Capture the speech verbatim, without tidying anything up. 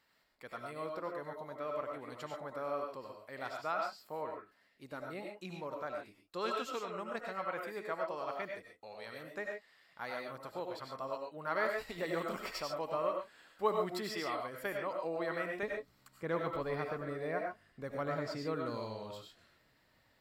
Que también otro que hemos comentado por aquí, bueno, de hecho hemos comentado todo, el As Dusk Fall y también Immortality. Todos estos son los nombres que han aparecido y que ha votado la gente. Obviamente, hay algunos de estos juegos que se han votado una vez y hay otros que se han votado pues muchísimas veces, ¿no? Obviamente, creo que podéis hacer una idea de cuáles han sido los,